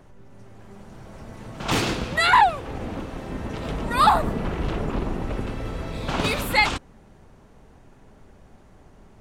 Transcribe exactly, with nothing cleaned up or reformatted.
No! Rob! You said...